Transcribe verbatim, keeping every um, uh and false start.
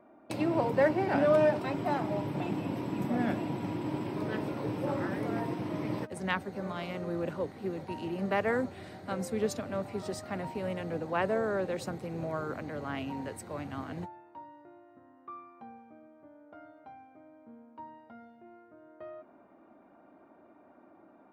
You hold their hand. You know what? My cat holds my hand. As an African lion, we would hope he would be eating better. Um, so we just don't know if he's just kind of feeling under the weather or there's something more underlying that's going on.